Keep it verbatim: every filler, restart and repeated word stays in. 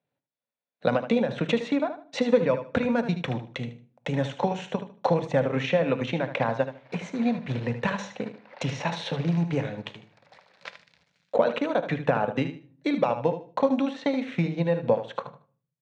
La mattina successiva si svegliò prima di tutti. Di nascosto corse al ruscello vicino a casa e si riempì le tasche di sassolini bianchi. Qualche ora più tardi, il babbo condusse i figli nel bosco.